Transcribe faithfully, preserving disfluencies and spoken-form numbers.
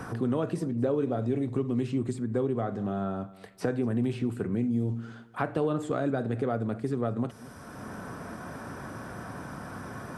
وان هو كسب الدوري بعد يورجن كلوب ما مشي، وكسب الدوري بعد ما ساديو ماني مشي وفيرمينيو. حتى هو نفسه قال بعد ما كده بعد ما كسب بعد ما